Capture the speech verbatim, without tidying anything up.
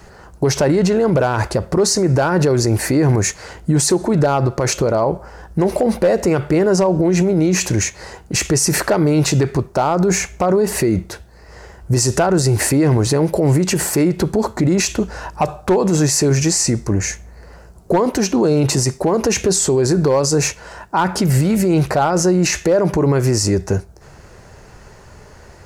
Gostaria de lembrar que a proximidade aos enfermos e o seu cuidado pastoral não competem apenas a alguns ministros, especificamente deputados para o efeito. Visitar os enfermos é um convite feito por Cristo a todos os seus discípulos. Quantos doentes e quantas pessoas idosas há que vivem em casa e esperam por uma visita?